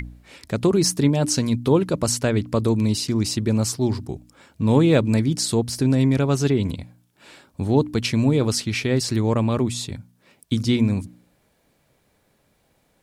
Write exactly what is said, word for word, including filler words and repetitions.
которые стремятся не только поставить подобные силы себе на службу, но и обновить собственное мировоззрение. Вот почему я восхищаюсь Леором Арусси, идейным